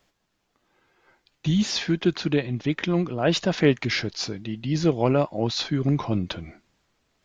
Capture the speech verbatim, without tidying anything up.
Dies führte zu der Entwicklung leichter Feldgeschütze, die diese Rolle ausführen konnten.